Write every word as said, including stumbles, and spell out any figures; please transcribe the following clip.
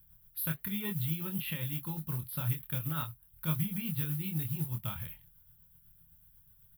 सक्रिय जीवन शैली को प्रोत्साहित करना कभी भी जल्दी नहीं होता है।